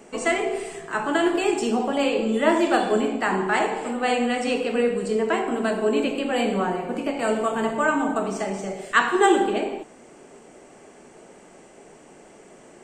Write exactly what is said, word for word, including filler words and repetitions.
বিচাৰি আপোনালোকে যিসকলে ইংৰাজী বা গণিত টান পায়, কোনোবা ইংৰাজী একেবাৰে বুজি নাপায়, কোনোবা গণিত একেবাৰে নোৱাৰে, গতিকে তেওঁলোকৰ কাৰণে পৰামৰ্শ বিচাৰিছে। আপোনালোকে